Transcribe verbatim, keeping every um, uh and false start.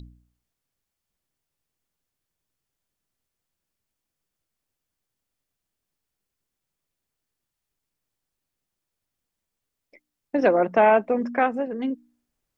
Mas agora está, estão de casa, nem,